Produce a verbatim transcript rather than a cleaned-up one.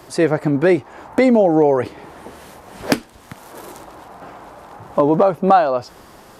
See if I can be, be more Rory. Oh, we're both male.